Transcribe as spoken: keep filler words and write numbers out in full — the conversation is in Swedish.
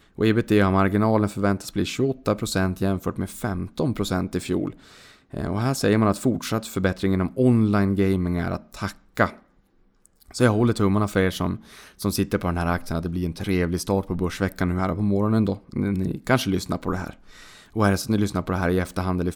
Och ebitda-marginalen förväntas bli tjugoåtta procent jämfört med femton procent i fjol. Och här säger man att fortsatt förbättring inom online gaming är att tacka. Så jag håller tummarna för er som, som sitter på den här aktien att det blir en trevlig start på börsveckan nu här på morgonen då. Ni kanske lyssnar på det här. Och är det så att ni lyssnar på det här i efterhand eller